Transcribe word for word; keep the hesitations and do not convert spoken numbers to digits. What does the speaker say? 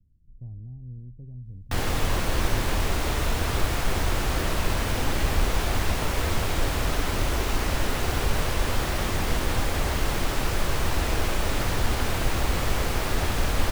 ก่อนหน้านี้ก็ยังเห็น